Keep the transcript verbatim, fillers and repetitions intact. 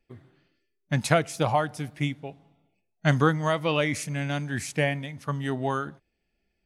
and touch the hearts of people and bring revelation and understanding from your word.